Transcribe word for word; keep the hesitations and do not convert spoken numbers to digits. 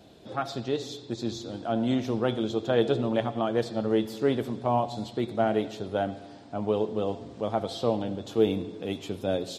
Passages. This is unusual. Regulars will tell you it doesn't normally happen like this. I'm going to read three different parts and speak about each of them, and we'll we'll we'll have a song in between each of those.